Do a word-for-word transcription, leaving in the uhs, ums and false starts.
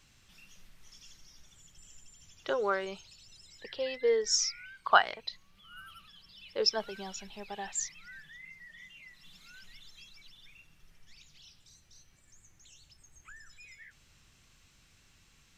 Don't worry, the cave is quiet. There's nothing else in here but us.